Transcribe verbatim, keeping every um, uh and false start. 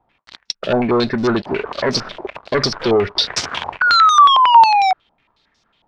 I'm going to build it out of, out of dirt.